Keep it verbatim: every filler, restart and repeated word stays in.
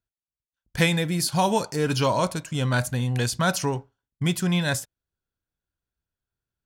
پینویس ها و ارجاعات توی متن این قسمت رو میتونین از